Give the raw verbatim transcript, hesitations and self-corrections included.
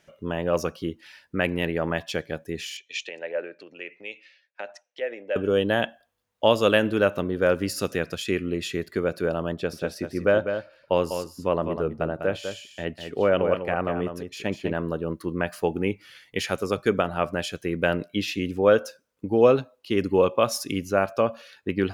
meg az, aki megnyeri a meccseket, és, és tényleg elő tud lépni. Hát Kevin De Bruyne, az a lendület, amivel visszatért a sérülését követően a Manchester Citybe, az, az valami döbbenetes. Egy, egy olyan orkán, amit, amit senki nem nagyon tud megfogni, és hát az a Kopenhagen esetében is így volt. Gól, két gólpassz, így zárta, végül